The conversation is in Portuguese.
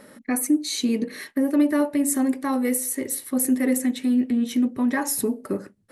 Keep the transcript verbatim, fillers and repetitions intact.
Faz sentido. Mas eu também tava pensando que talvez se- fosse interessante a gente ir no Pão de Açúcar.